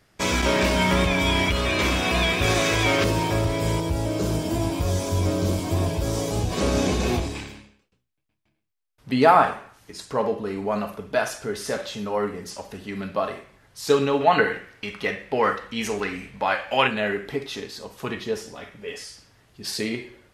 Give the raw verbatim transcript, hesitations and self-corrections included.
The eye is probably one of the best perception organs of the human body, so no wonder it gets bored easily by ordinary pictures or footages like this. You see,